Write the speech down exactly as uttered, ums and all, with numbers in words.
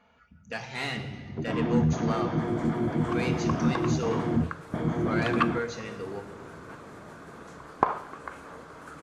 The hand that evokes love creates a twin soul for every person in the world.